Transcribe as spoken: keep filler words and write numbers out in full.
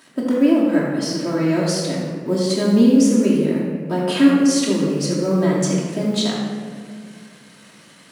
But the real purpose of Ariosto was to amuse the reader by countless stories of romantic adventure.